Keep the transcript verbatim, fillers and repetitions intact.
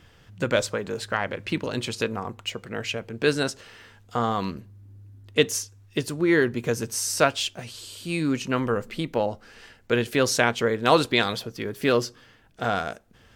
the best way to describe it. People interested in entrepreneurship and business. Um, it's it's weird because it's such a huge number of people, but it feels saturated. And I'll just be honest with you, it feels uh,